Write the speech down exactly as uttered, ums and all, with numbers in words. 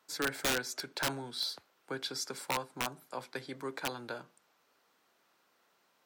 This refers to Tammuz, which is the fourth month of the Hebrew calendar.